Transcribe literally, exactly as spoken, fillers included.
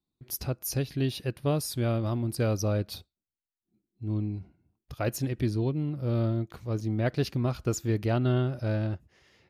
Gibt es tatsächlich etwas, wir haben uns ja seit nun dreizehn Episoden äh, quasi merklich gemacht, dass wir gerne äh,